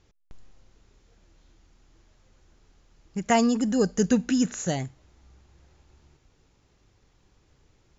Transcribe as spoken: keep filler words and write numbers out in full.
это анекдот ты тупица